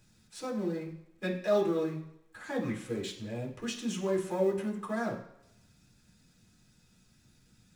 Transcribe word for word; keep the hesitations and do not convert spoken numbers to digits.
Suddenly, an elderly, kindly-faced man pushed his way forward through the crowd.